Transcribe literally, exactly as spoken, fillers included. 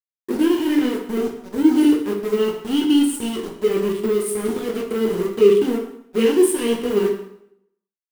उदाहरणार्थं गूगल अथवा B B C इत्यादिषु सामाजिक मुक्तेषु व्यावसायिक